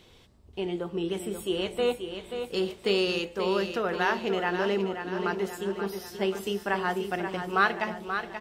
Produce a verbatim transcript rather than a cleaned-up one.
en el dos mil diecisiete, este, todo esto, ¿verdad? Generándole más de cinco o seis cifras a diferentes marcas.